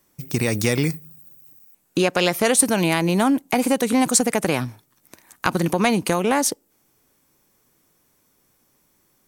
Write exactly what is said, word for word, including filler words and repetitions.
Κυρία Αγγέλη. Η απελευθέρωση των Ιαννίνων έρχεται το χίλια εννιακόσια δεκατρία. Από την επομένη κιόλας